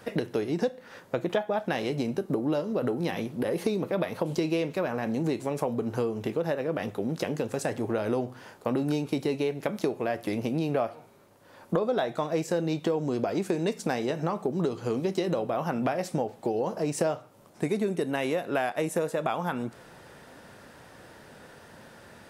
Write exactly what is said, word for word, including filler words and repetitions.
được tùy ý thích. Và cái trackpad này diện tích đủ lớn và đủ nhạy để khi mà các bạn không chơi game, các bạn làm những việc văn phòng bình thường thì có thể là các bạn cũng chẳng cần phải xài chuột rời luôn. Còn đương nhiên khi chơi game cắm chuột là chuyện hiển nhiên rồi. Đối với lại con Acer Nitro mười bảy Phoenix này á, nó cũng được hưởng cái chế độ bảo hành ba S một của Acer. Thì cái chương trình này á, là Acer sẽ bảo hành